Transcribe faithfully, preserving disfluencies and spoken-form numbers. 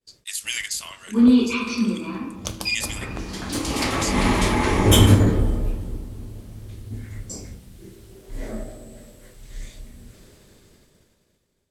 It's really good songwriting. 문이 닫힙니다. It gives me like.